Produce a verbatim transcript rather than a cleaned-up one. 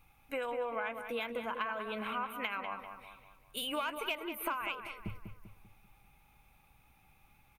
Bill will arrive at the end of the alley in half an hour. You want to get inside.